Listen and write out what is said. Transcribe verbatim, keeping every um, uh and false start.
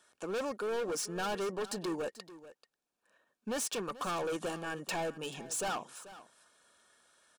The little girl was not able to do it. Mister Macaulay then untied me himself.